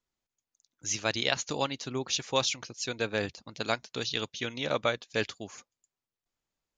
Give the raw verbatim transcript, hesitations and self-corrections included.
Sie war die erste ornithologische Forschungsstation der Welt und erlangte durch ihre Pionierarbeit Weltruf.